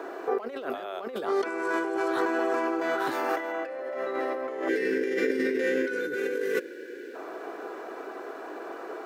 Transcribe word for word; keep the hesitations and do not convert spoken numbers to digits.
பண்ணிடலாம் பண்ணிடலாம்.